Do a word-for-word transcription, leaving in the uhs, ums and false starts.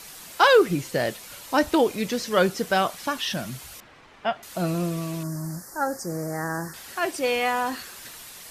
"Oh," he said, "I thought you just wrote about fashion." Uh-oh. Oh dear. Oh dear.